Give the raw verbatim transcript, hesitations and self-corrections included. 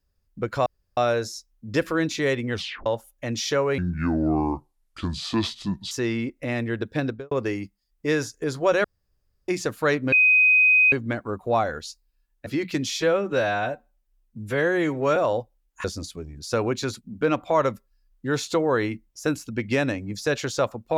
because differentiating yourself and showing your consistency and your dependability is, is what every piece of freight movement requires. If you can show that very well, business with you. So, which has been a part of your story since the beginning. You've set yourself apart.